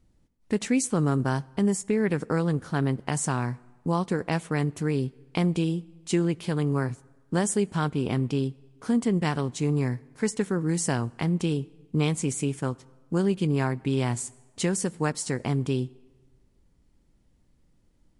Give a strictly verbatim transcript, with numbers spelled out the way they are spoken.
Patrice Lumumba, and the spirit of Erland Clement S R, Walter F. Wren the third, M D, Julie Killingworth, Leslie Pompey M D, Clinton Battle Junior, Christopher Russo, M D, Nancy Seafilt, Willie Gignard B S, Joseph Webster M D,